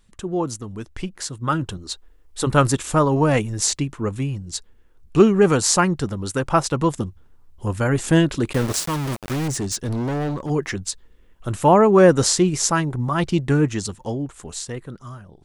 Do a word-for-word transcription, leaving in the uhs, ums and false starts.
towards them with peaks of mountains. Sometimes it fell away in steep ravines. Blue rivers sang to them as they passed above them, or very faintly came the song of breezes in lone orchards, and far away the sea sang mighty dirges of old forsaken isles.